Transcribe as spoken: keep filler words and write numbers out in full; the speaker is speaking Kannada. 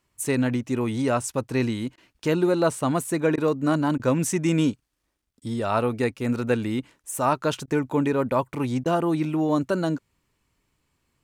ಚಿಕಿತ್ಸೆ ನಡೀತಿರೋ ಈ ಆಸ್ಪತ್ರೆಲಿ ಕೆಲ್ವೆಲ್ಲ ಸಮಸ್ಯೆಗಳಿರೋದ್ನ ನಾನ್ ಗಮ್ಸಿದೀನಿ. ಈ ಆರೋಗ್ಯ ಕೇಂದ್ರದಲ್ಲಿ ಸಾಕಷ್ಟ್ ತಿಳ್ಕೊಂಡಿರೋ ಡಾಕ್ಟ್ರು ಇದಾರೋ ಇಲ್ವೋ ಅಂತ ನಂಗ್